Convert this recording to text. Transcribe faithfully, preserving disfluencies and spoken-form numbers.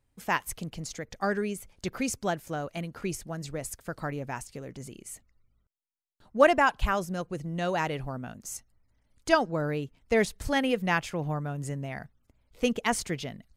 Fats can constrict arteries, decrease blood flow, and increase one's risk for cardiovascular disease. What about cow's milk with no added hormones? Don't worry, there's plenty of natural hormones in there. Think estrogen,